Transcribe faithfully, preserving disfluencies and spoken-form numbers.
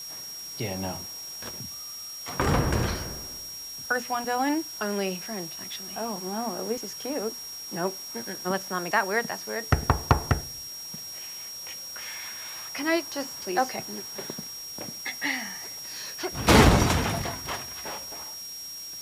Yeah, no. First one, Dylan? Only friend, actually. Oh, well, at least he's cute. Nope. Mm-mm. Well, let's not make that weird. That's weird. Can I just, please? Okay.